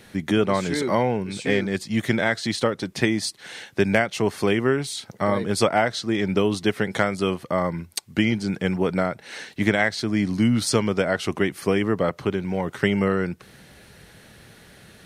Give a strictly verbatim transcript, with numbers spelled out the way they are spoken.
be good That's on true. its own, and it's you can actually start to taste the natural flavors. Um, right. And so, actually, in those different kinds of um, beans and, and whatnot, you can actually lose some of the actual grape flavor by putting more creamer and